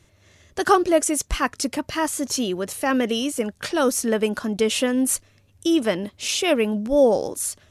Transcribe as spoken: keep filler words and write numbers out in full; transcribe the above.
The complex is packed to capacity with families in close living conditions, even sharing walls.